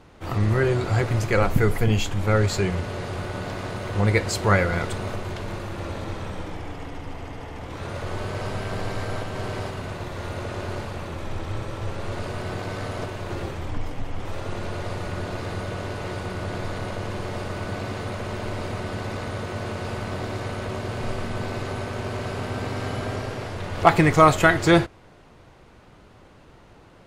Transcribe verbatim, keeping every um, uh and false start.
I'm really hoping to get that field finished very soon. I want to get the sprayer out. Back in the class tractor.